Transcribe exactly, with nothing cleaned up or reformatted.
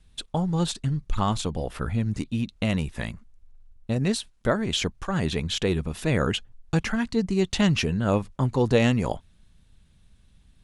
It's almost impossible for him to eat anything. And this very surprising state of affairs attracted the attention of Uncle Daniel.